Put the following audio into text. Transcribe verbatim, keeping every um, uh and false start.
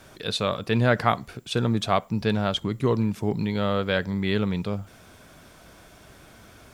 Altså, den her kamp, selvom vi tabte den, den har sgu ikke gjort mine forhåbninger hverken mere eller mindre.